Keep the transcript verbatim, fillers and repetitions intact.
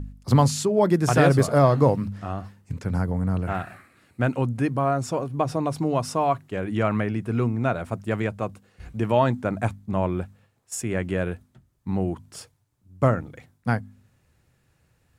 Alltså man såg i De Serbis ja, ögon. Ja. Inte den här gången heller. Nej. Men och det bara, en så, bara sådana små saker gör mig lite lugnare. För att jag vet att det var inte en ett noll seger mot Burnley. Nej.